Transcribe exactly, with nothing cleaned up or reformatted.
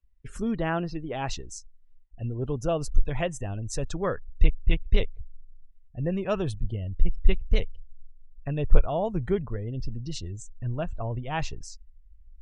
It flew down into the ashes, and the little doves put their heads down and set to work, pick, pick, pick. And then the others began, pick, pick, pick. And they put all the good grain into the dishes and left all the ashes.